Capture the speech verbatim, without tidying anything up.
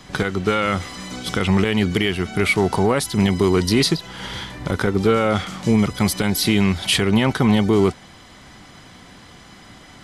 Когда, скажем, Леонид Брежнев пришел к власти, мне было десять, а когда умер Константин Черненко, мне было